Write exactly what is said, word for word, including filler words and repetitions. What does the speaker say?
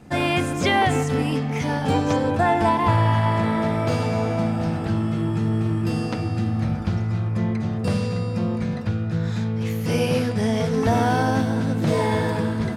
It's just because of a lie. We failed at love.